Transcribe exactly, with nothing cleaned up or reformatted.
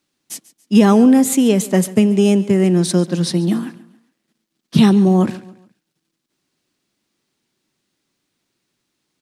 Y aún así estás pendiente de nosotros, Señor. ¡Qué amor!